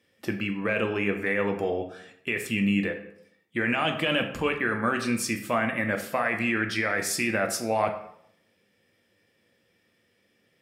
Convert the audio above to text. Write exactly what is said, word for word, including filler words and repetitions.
to be readily available if you need it. You're not going to put your emergency fund in a five-year G I C that's locked